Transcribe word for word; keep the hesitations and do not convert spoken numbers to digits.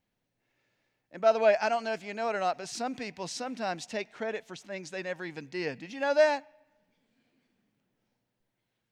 And by the way, I don't know if you know it or not, but some people sometimes take credit for things they never even did. Did you know that?